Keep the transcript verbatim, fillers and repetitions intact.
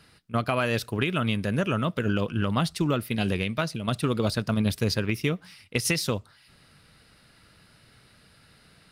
no acaba de descubrirlo ni entenderlo, ¿no? Pero lo, lo más chulo al final de Game Pass y lo más chulo que va a ser también este servicio es eso.